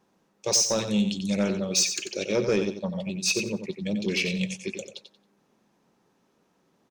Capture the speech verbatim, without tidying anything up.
Послание Генерального секретаря дает нам ориентир на предмет движения вперед.